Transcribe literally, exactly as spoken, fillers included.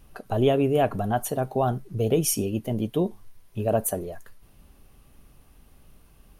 Baliabideak banatzerakoan bereizi egiten ditu migratzaileak.